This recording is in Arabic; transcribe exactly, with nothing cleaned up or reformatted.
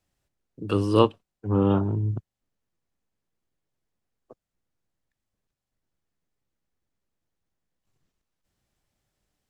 بالظبط. آه،